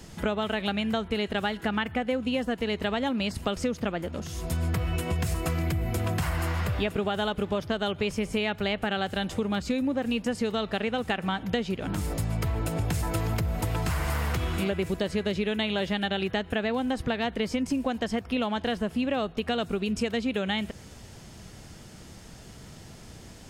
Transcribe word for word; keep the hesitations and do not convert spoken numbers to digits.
Aprova el reglament del teletreball que marca deu dies de teletreball al mes pels seus treballadors. I aprovada la proposta del P S C a ple per a la transformació i modernització del carrer del Carme de Girona. La Diputació de Girona i la Generalitat preveuen desplegar tres-cents cinquanta-set quilòmetres de fibra òptica a la província de Girona entre